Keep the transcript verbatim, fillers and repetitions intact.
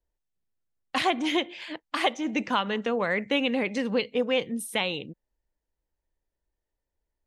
I did I did the comment the word thing and her just went it went insane.